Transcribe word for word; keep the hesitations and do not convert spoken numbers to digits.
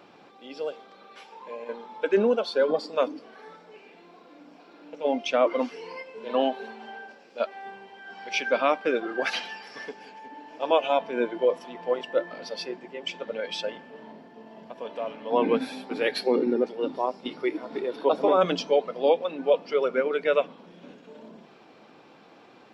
easily. Um, but they know themselves, listen, I had a long chat with them, you know, that we should be happy that we won. I'm not happy that we got three points, but as I said, the game should have been out of sight. I thought Darren Miller was, was excellent in the middle of the park. Are you quite happy to have got I thought him and Scott McLaughlin worked really well together.